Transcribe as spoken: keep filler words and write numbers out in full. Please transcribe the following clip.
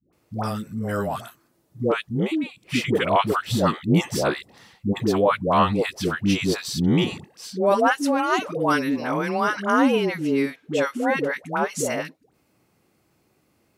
on marijuana. But maybe she could offer some insight into what bong hits for Jesus means. Well, that's what I wanted to know. And when I interviewed Joe Frederick, I said,